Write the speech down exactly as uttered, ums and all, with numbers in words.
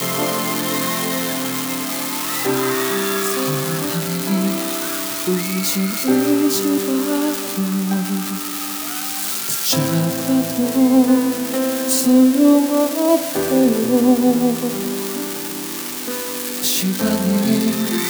이젠 잊으라고 붙잡아도 소용없고 시간이